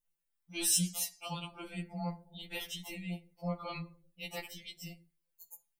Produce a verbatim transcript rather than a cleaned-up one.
Le site w w w point liberty t v point com est activité.